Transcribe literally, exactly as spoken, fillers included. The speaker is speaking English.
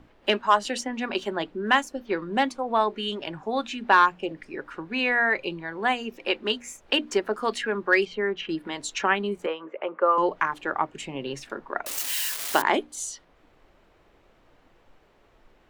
Imposter syndrome, it can like mess with your mental well-being and hold you back in your career, in your life. It makes it difficult to embrace your achievements, try new things, and go after opportunities for growth. But